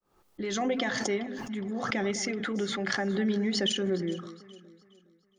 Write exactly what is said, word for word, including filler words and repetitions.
Les jambes écartées, Dubourg caressait autour de son crâne demi-nu sa chevelure.